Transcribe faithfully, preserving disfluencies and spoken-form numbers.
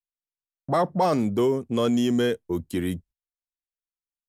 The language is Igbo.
Kpakpando nọ n'ime okirikiri